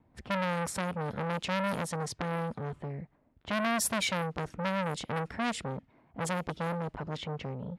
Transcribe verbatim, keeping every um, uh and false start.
came alongside me on my journey as an aspiring author, generously sharing both knowledge and encouragement as I began my publishing journey.